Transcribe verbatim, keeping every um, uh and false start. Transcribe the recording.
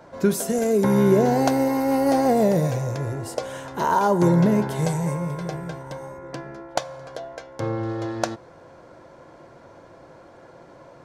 To say yes, I will make it.